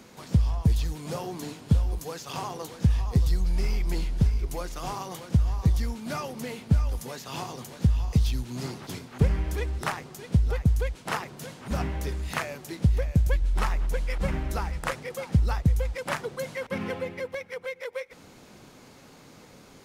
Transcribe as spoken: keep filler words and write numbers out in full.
If you know me, the voice of Harlem. If you need me, the voice of Harlem. If you know me, the voice of Harlem. If you need me, like, like, like, nothing heavy, like, like, like, like, like, like.